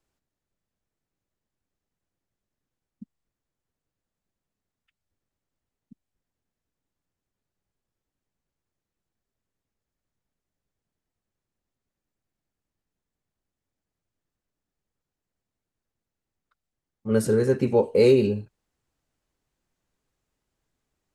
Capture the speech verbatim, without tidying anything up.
Una cerveza tipo ale.